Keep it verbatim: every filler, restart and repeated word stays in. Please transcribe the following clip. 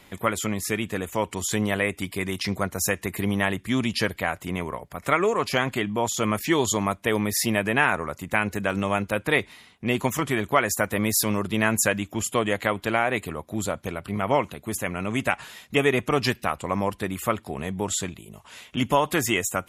nel quale sono inserite le foto segnaletiche dei cinquantasette criminali più ricercati in Europa. Tra loro c'è anche il boss mafioso Matteo Messina Denaro, latitante dal novantatré, nei confronti del quale è stata emessa un'ordinanza di custodia cautelare che lo accusa per la prima volta, e questa è una novità, di avere progettato la morte di Falcone e Borsellino. L'ipotesi è stata